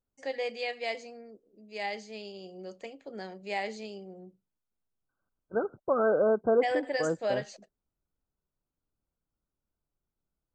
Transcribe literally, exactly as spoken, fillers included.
Escolheria viagem, viagem no tempo, não, viagem Transporte, é teletransporte, acho. teletransporte.